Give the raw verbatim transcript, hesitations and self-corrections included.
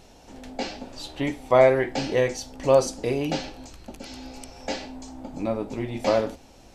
Street Fighter E X Plus A. Another three D fighter.